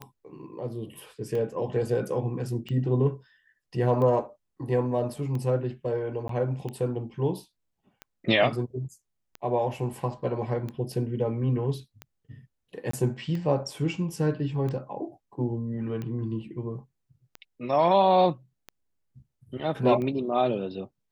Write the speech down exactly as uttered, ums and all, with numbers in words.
also das ist ja jetzt auch, der ist ja jetzt auch im S und P drin. Die haben ja, die haben, waren zwischenzeitlich bei einem halben Prozent im Plus und Ja, sind jetzt aber auch schon fast bei einem halben Prozent wieder im Minus. Der S und P war zwischenzeitlich heute auch grün, wenn ich mich nicht irre. no, ja, vielleicht Knapp. minimal oder so.